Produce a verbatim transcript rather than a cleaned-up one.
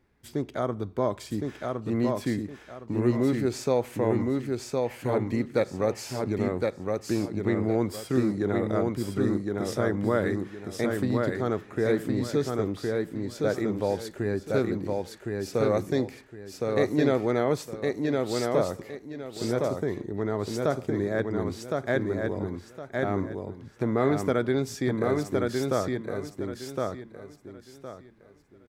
Think out of the box. You think out of the you box. Need to you remove to yourself from remove yourself from how deep that ruts, how you know, deep that ruts being, you know, being worn through, you know, worn people through, you know, the same way, the same and for you to kind of create new systems, create new systems that involves creativity. That involves creativity. So I think, so you know, when I was, you know, when I was, you know, and that's the thing. When I was stuck in the admin, when I was stuck in the admin, admin world, the moments that I didn't see it, moments that I didn't see it as being stuck, as being stuck.